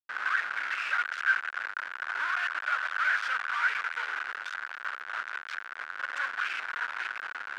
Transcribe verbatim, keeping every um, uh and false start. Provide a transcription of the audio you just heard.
Rend the flesh of my foes. To weep